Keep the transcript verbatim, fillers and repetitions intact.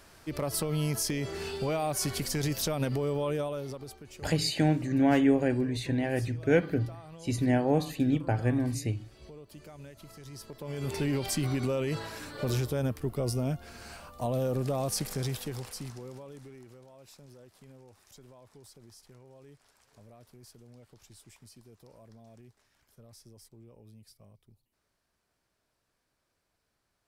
Pression du noyau révolutionnaire et du peuple, Cisneros finit par renoncer. Ale rodáci, kteří v těch obcích bojovali, byli ve válečném zajetí nebo před válkou se vystěhovali a vrátili se domů jako příslušníci této armády, která se zasloužila o vznik státu.